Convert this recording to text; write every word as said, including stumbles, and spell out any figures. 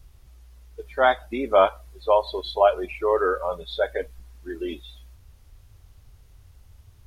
The track "Diva" is also slightly shorter on the second release.